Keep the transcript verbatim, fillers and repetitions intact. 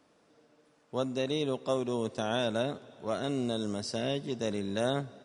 والدليل قوله تعالى: وأن المساجد لله